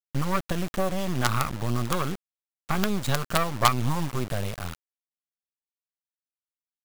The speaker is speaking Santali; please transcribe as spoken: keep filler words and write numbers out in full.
ᱱᱚᱣᱟ ᱛᱟᱹᱞᱤᱠᱟ ᱨᱮ ᱱᱟᱦᱟᱜ ᱵᱚᱱᱚᱫᱚᱞ ᱟᱱᱟᱝ ᱡᱷᱟᱞᱠᱟᱣ ᱵᱟᱝ ᱦᱚᱸ ᱦᱩᱭ ᱫᱟᱲᱮᱭᱟᱜᱼᱟ।